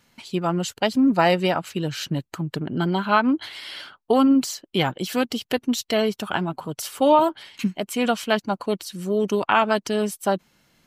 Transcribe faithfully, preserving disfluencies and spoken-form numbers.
Hebamme sprechen, weil wir auch viele Schnittpunkte miteinander haben. Und ja, ich würde dich bitten, stell dich doch einmal kurz vor. Erzähl doch vielleicht mal kurz, wo du arbeitest, seit